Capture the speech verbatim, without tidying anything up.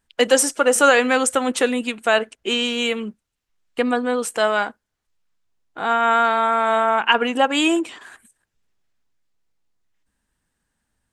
Entonces por eso también me gusta mucho Linkin Park. ¿Y qué más me gustaba? Ah, Avril Lavigne.